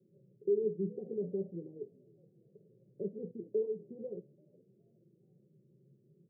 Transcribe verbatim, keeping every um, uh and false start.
It was the second effect of the night. Let's get to Ori Tunis.